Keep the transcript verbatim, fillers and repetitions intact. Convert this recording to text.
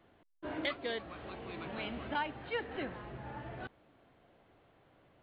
It's good. Inside Jutsu.